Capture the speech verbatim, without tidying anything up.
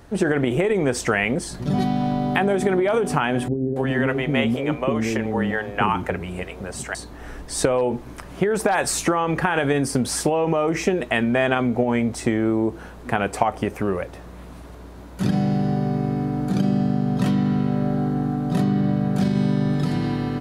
You're going to be hitting the strings, and there's going to be other times where you're going to be making a motion where you're not going to be hitting the strings. So here's that strum kind of in some slow motion, and then I'm going to kind of talk you through it.